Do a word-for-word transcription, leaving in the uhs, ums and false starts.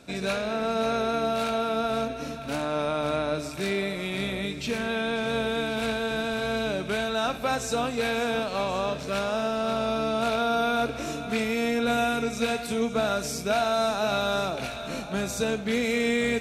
نزدیک به نفسای آخر میلرزه تو بستر مثل بی